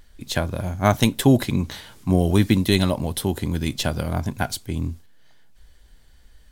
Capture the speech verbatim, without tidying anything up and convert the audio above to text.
each other. And I think talking more, we've been doing a lot more talking with each other, and I think that's been